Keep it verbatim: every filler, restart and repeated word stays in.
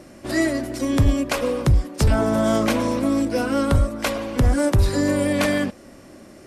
तुमको चाहूंगा मैं फिर